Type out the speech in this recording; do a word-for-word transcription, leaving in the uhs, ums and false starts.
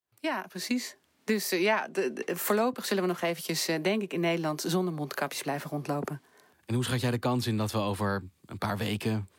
Ja, precies. Dus uh, ja, de, de, voorlopig zullen we nog eventjes, uh, denk ik, in Nederland zonder mondkapjes blijven rondlopen. En hoe schat jij de kans in dat we over een paar weken